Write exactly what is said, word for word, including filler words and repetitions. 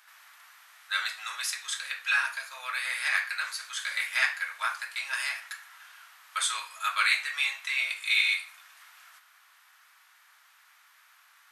Dan não vai ser buscar é placa que agora é hack, não se busca é hacker, guarda quem é hack. Mas aparentemente é